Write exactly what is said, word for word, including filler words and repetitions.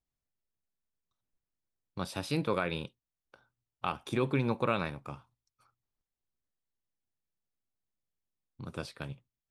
まあ、写真とかに、あ、記録に残らないのか。まあ、確かに。